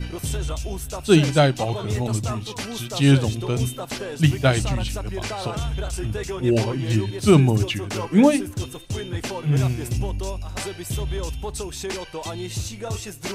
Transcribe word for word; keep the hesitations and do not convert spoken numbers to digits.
这一代宝可梦的剧情直接荣登历代剧情的榜首、嗯，我也这么觉得，因为，嗯。